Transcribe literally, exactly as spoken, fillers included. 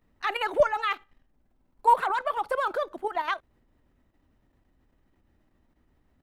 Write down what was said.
อันนี้ไงกูพูดแล้วไงกูขับรถมาหกชั่วโมงครึ่งกูพูดแล้ว